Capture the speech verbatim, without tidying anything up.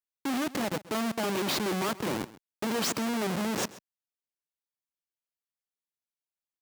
We have to have a firm foundation in marketing, understanding the risks,